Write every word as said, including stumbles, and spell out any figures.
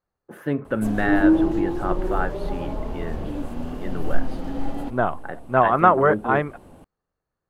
think the Mavs will be a top five seed in in the West. No, I, no, I I'm not worried. I'm